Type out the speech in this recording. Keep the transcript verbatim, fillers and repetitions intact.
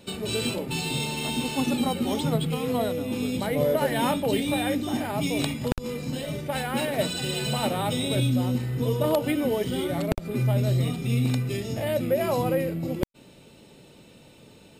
Acho que com essa proposta, eu acho que ela não é, não. Mas ensaiar, pô, ensaiar, ensaiar, pô. Ensaiar é parar, conversar. Eu tava ouvindo hoje a gravação do ensaio da gente. É meia hora e conversa.